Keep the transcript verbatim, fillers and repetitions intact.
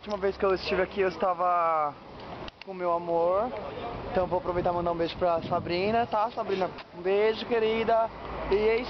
A última vez que eu estive aqui eu estava com meu amor, então vou aproveitar e mandar um beijo pra Sabrina, tá? Sabrina, um beijo, querida, e é isso.